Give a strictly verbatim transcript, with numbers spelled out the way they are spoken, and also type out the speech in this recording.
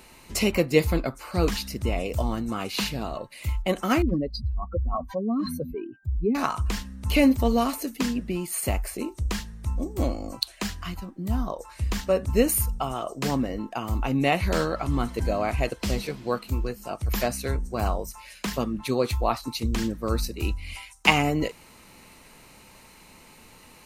take a different approach today on my show. And I wanted to talk about philosophy. Yeah. Can philosophy be sexy? Mm, I don't know. But this uh, woman, um, I met her a month ago. I had the pleasure of working with uh, Professor Wells from George Washington University. And